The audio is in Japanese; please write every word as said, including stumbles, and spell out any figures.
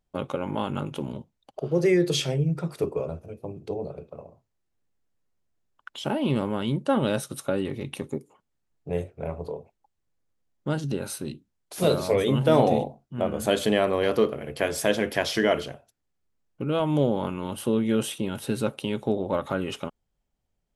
だからまあ、なんとも。ここで言うと、社員獲得はなかなかどうなるかな。社員はまあ、インターンが安く使えるよ、結局。ね、なるほど。マジで安い。まあ、そのインターンを、なんだ、最初にあの、雇うためのキャッシュ、最初のキャッシュがあるじゃん。それはもう、あの、創業資金は政策金融公庫から借りるしかない。